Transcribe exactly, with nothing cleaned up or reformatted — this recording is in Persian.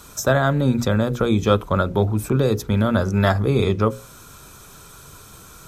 بستر امن اینترنت را ایجاد کند با حصول اطمینان از نحوه اجرا